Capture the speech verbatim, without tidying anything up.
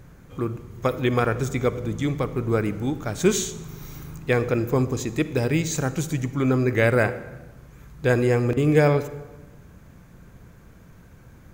lima ratus tiga puluh tujuh, empat puluh dua ribu kasus yang confirm positif dari seratus tujuh puluh enam negara, dan yang meninggal